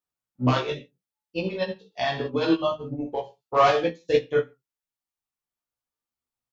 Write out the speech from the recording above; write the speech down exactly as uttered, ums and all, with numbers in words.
by an eminent and well-known group of private sector